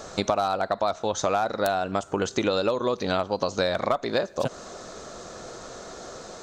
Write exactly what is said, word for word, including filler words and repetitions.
Y para la capa de fuego solar, al más puro estilo del Orlo, tiene las botas de rapidez.